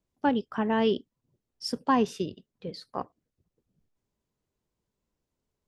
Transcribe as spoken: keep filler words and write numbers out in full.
ぱり辛い、スパイシーですか？